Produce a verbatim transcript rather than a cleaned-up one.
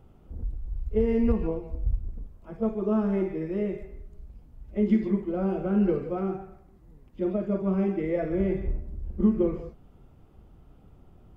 Eno atako da hende de enji brukla Randolph ba chamba atako hende ya be Rudolf